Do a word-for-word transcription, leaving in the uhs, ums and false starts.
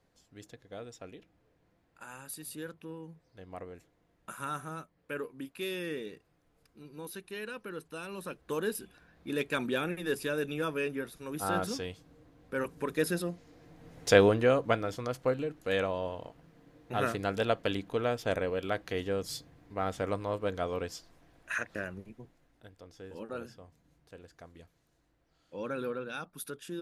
¿Viste que acaba de salir? Ah, sí, es cierto. De Marvel. Ajá, ajá. Pero vi que no sé qué era, pero estaban los actores y le cambiaban y decía de New Avengers. ¿No viste Ah, eso? sí. Pero, ¿por qué es eso? Según yo, bueno, es un spoiler, pero al Ajá. final de la película se revela que ellos van a ser los nuevos Vengadores. Ah, canijo. Entonces, por Órale, eso se les cambia. órale, órale. Ah, pues está chido.